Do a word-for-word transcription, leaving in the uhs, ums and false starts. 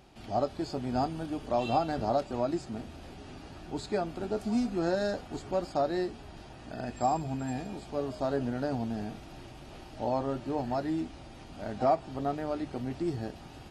भारत के संविधान में जो प्रावधान है धारा चौवालीस में, उसके अंतर्गत ही जो है उस पर सारे काम होने हैं, उस पर सारे निर्णय होने हैं। और जो हमारी ड्राफ्ट बनाने वाली कमेटी है